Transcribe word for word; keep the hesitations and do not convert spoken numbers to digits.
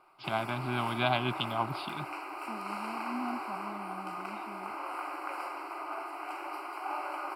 起来，但是我觉得还是挺了不起的。我觉得今天讨论完的都是